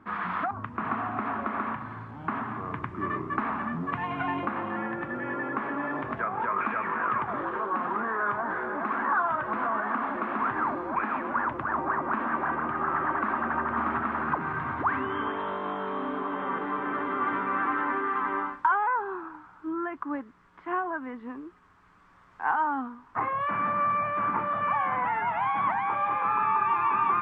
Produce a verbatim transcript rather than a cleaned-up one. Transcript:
Liquid television. Oh.